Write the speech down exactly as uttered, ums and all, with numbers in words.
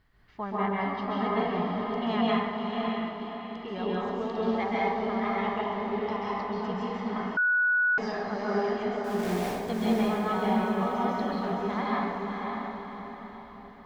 Format control again, and fields will set for